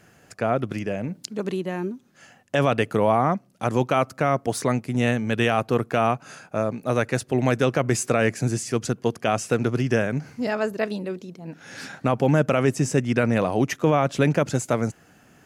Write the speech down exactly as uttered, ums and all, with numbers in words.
Dobrý den. Dobrý den. Eva Decroix, advokátka, poslankyně, mediátorka a také spolumajitelka Bystra, jak jsem zjistil před podcastem. Dobrý den. Já vás zdravím, dobrý den. No a po mé pravici sedí Daniela Houčková, členka představenstva